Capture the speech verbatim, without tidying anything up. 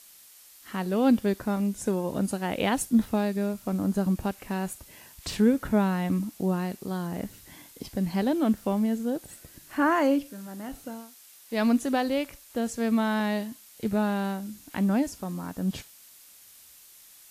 Hallo und willkommen zu unserer ersten Folge von unserem Podcast True Crime Wildlife. Ich bin Helen und vor mir sitzt... Hi, ich bin Vanessa. Wir haben uns überlegt, dass wir mal über ein neues Format im